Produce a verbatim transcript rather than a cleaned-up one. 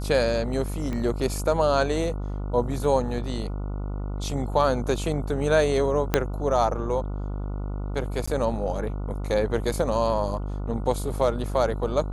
c'è mio figlio che sta male, ho bisogno di cinquanta centomila euro per curarlo, perché sennò muori, ok? Perché sennò non posso fargli fare quella